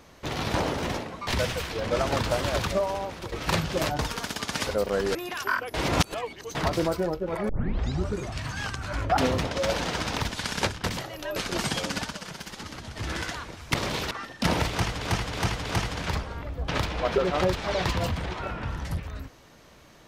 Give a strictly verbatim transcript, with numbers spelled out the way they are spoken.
Está subiendo la montaña. No, pero rey. Mate, mate, mate, mate. ¿Cuántos son?